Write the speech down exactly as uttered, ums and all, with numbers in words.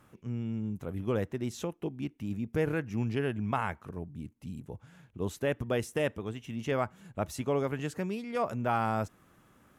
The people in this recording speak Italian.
mh, tra virgolette, dei sotto-obiettivi per raggiungere il macro-obiettivo. Lo step by step, così ci diceva la psicologa Francesca Miglio, da